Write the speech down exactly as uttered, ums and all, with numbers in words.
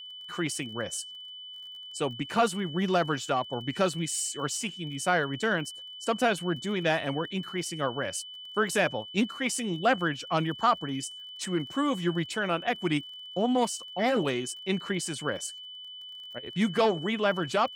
increasing risk. So because we re-leveraged up or because we are seeking these higher returns, sometimes we're doing that and we're increasing our risk. For example, increasing leverage on your properties to improve your return on equity almost always increases risk. Right? If you go re-leverage up,